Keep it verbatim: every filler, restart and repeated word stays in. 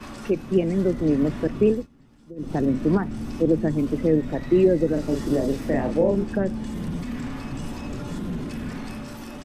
que tienen los mismos perfiles del talento humano, de los agentes educativos, de las autoridades pedagógicas,